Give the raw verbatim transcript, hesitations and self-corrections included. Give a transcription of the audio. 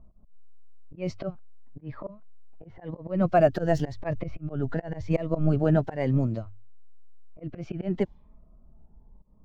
Y esto, dijo, es algo bueno para todas las partes involucradas y algo muy bueno para el mundo. El presidente